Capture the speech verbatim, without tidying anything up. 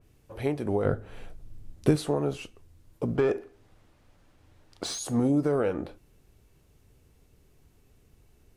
painted wear. This one is a bit smoother and